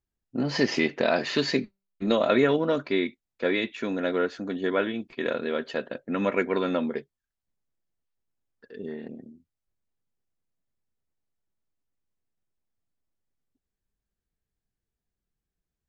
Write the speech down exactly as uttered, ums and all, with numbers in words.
No sé si está. Yo sé, no, había uno que, que había hecho una colaboración con J Balvin que era de bachata, que no me recuerdo el nombre. Eh,